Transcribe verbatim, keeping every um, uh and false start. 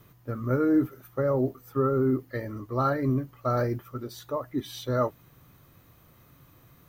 The move fell through and Blain played for the Scottish South.